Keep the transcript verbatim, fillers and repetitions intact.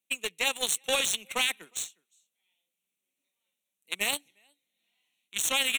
the devil's poison crackers. Amen? He's trying to